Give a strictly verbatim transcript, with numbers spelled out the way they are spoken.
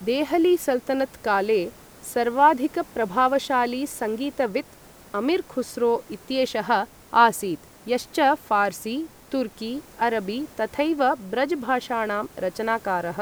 देहली सल्तनत् काले सर्वाधिकप्रभावशाली सङ्गीतवित् अमीर् खुस्रो इत्येषः आसीत्, यश्च फ़ार्सी, तुर्की, अरबी तथैव ब्रज भाषाणां रचनाकारः।